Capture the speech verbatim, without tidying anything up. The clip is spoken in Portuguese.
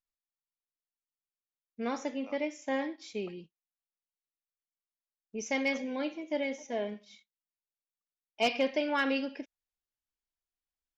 Nossa, que interessante. Isso é mesmo muito interessante. É que eu tenho um amigo que